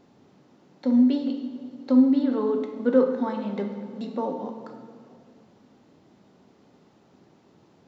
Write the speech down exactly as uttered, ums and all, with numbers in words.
Tumbi, Tumbi Road, Bedok Point and Depot Walk.